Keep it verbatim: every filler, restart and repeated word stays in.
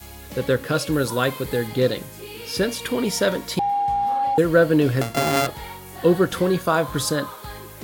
that their customers like what they're getting. Since twenty seventeen, their revenue has gone up over twenty-five percent